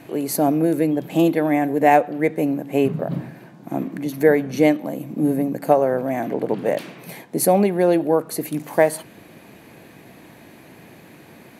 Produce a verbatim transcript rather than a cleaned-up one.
So I'm moving the paint around without ripping the paper. Um, just very gently moving the color around a little bit. This only really works if you press